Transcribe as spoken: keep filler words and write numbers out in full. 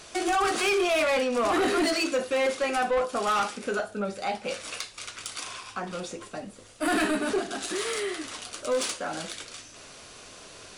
There's no one's in here anymore. I'm going to leave the first thing I bought to last because that's the most epic and most expensive. Oh, Santa.